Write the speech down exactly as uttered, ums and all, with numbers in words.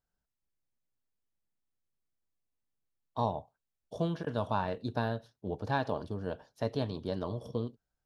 哦，烘制的话，一般我不太懂，就是在店里边能烘